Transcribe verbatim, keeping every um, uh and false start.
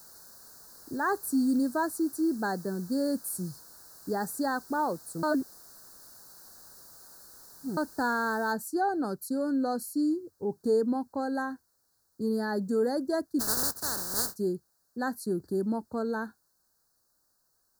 Láti Yunifásítì Ìbàdàn Géètì yà sí apá ọ̀tún, lọ tààrà sí ọ̀nà tí ó ń lọ sí Òkè Mọ́kọ́lá. Ìrìn-àjò rẹ̀ jẹ́ kìlómítà méje láti Òkè Mọ́kọ́lá.